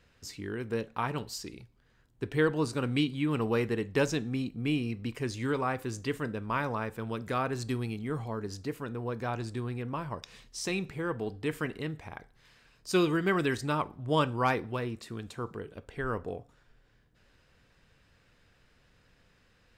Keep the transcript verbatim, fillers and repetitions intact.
here that I don't see. The parable is going to meet you in a way that it doesn't meet me, because your life is different than my life, and what God is doing in your heart is different than what God is doing in my heart. Same parable, different impact. So remember, there's not one right way to interpret a parable.